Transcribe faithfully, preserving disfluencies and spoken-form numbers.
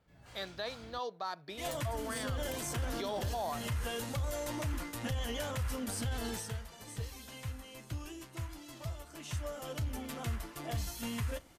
And they know by being around your heart.